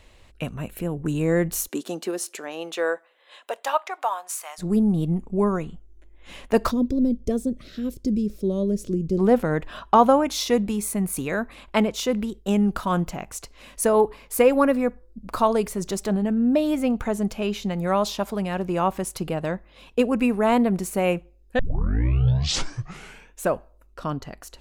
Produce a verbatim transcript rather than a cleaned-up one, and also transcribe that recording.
It might feel weird speaking to a stranger, but Doctor Bond says we needn't worry. The compliment doesn't have to be flawlessly delivered, although it should be sincere and it should be in context. So say one of your colleagues has just done an amazing presentation and you're all shuffling out of the office together. It would be random to say, hey. So, context.